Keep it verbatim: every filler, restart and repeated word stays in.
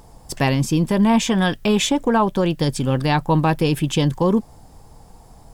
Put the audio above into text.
Transparency International, eșecul autorităților de a combate eficient corupția